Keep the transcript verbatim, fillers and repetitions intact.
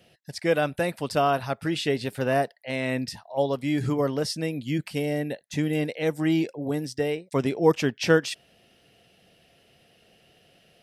That's good. I'm thankful, Todd. I appreciate you for that. And all of you who are listening, you can tune in every Wednesday for the Orchard Church